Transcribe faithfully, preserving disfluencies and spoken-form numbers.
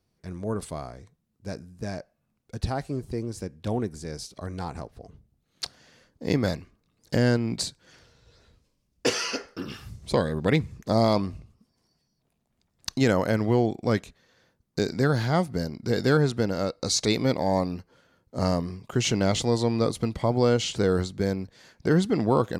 and mortify that that attacking things that don't exist are not helpful. Amen. And sorry, everybody. Um, you know, and we'll like, there have been, there has been a, a statement on um, Christian nationalism that's been published. There has been, there has been work, and